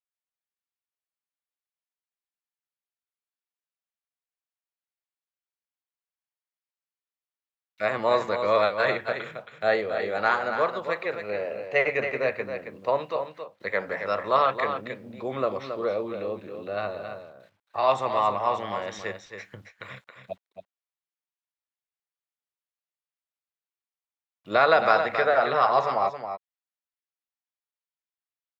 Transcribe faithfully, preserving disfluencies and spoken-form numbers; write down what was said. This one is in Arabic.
فاهم قصدك آه، أيوه، أيوه، أيوه، أيوه، أنا أنا برضه فاكر تاجر كده كان من طنطا، اللي كان بيحضر لها كان ليه جملة مشهورة أوي اللي هو بيقول لها: "عظمة على عظمة يا ست." لا، لأ، بعد كده قال لها: "عظمة ع"